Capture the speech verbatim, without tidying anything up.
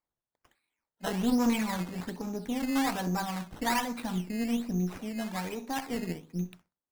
Raggiungono inoltre il secondo turno ad Albano Laziale, Ciampino, Fiumicino, Gaeta e Rieti.